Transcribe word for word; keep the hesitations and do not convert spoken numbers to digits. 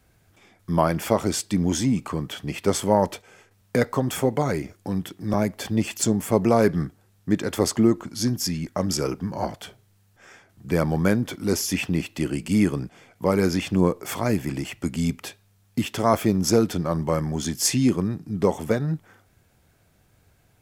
Mein Fach ist die Musik und nicht das Wort. Er kommt vorbei und neigt nicht zum Verbleiben. Mit etwas Glück sind sie am selben Ort. Der Moment lässt sich nicht dirigieren, weil er sich nur freiwillig begibt. Ich traf ihn selten an beim Musizieren, doch wenn,